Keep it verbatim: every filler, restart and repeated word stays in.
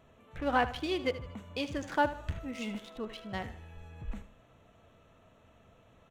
plus rapide et ce sera plus juste au final.